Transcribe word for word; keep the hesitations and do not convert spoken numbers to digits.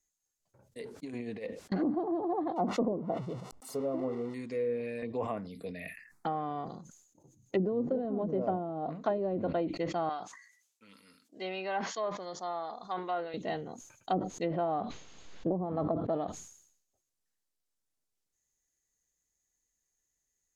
え、余裕で。あ、そうなんや。それはもう余裕でご飯に行くね。ああ。え、どうするもしさ、海外とか行ってさ、うん、デミグラスソースのさ、ハンバーグみたいなあってさ、ご飯なかったら。